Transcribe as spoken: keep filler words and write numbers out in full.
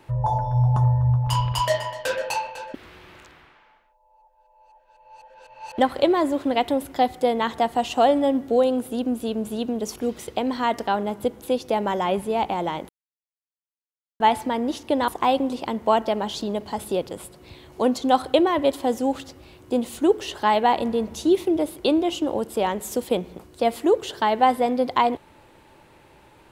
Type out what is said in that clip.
Noch immer suchen Rettungskräfte nach der verschollenen Boeing sieben sieben sieben des Flugs M H dreihundertsiebzig der Malaysia Airlines. Weiß man nicht genau, was eigentlich an Bord der Maschine passiert ist. Und noch immer wird versucht, den Flugschreiber in den Tiefen des Indischen Ozeans zu finden. Der Flugschreiber sendet ein